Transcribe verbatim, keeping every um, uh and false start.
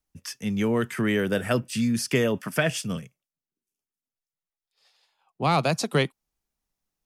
in your career that helped you scale professionally? Wow, that's a great